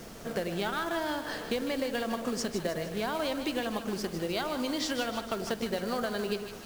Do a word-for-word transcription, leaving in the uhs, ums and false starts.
ಯಾರ M L ಎಗಳ ಮಕ್ಕಳು ಸತ್ತಿದ್ದಾರೆ, ಯಾವ ಎಂ ಪಿಗಳ ಮಕ್ಕಳು ಸತ್ತಿದ್ದಾರೆ, ಯಾವ ಮಿನಿಸ್ಟರ್ಗಳ ಮಕ್ಕಳು ಸತ್ತಿದ್ದಾರೆ ನೋಡ ನನಗೆ.